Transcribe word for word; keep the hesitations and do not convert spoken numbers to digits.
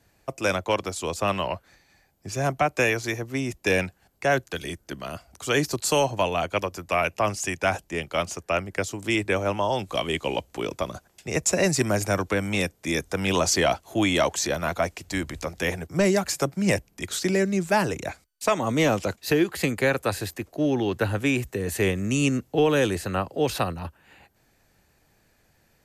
Atlena Cortesua sanoo, niin sehän pätee jo siihen viihteen käyttöliittymään. Kun sä istut sohvalla ja katsot jotain Tanssii tähtien kanssa tai mikä sun viihdeohjelma onkaan viikonloppuiltana, niin et sä ensimmäisenä rupea miettimään, että millaisia huijauksia nämä kaikki tyypit on tehnyt. Me ei jakseta miettiä, koska sillä ei ole niin väliä. Samaa mieltä. Se yksinkertaisesti kuuluu tähän viihteeseen niin oleellisena osana,